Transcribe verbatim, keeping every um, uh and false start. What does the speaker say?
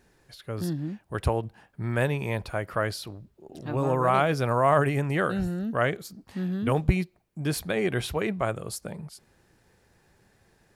because mm-hmm. we're told many antichrists Have will already. arise and are already in the earth, mm-hmm. right? So mm-hmm. don't be dismayed or swayed by those things.